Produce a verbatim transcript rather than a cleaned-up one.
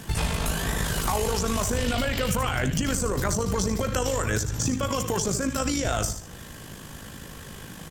Ahorros de almacén en American Fry. Lléveselo a casa hoy por cincuenta dólares, sin pagos por sesenta días.